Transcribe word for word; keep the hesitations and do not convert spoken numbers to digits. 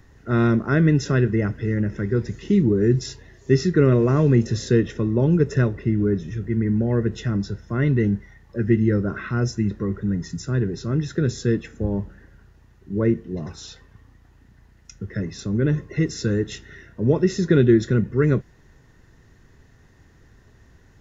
Um, I'm inside of the app here, and if I go to keywords, this is going to allow me to search for longer tail keywords, which will give me more of a chance of finding a video that has these broken links inside of it. So I'm just going to search for weight loss. Okay, so I'm going to hit search, and what this is going to do is going to bring up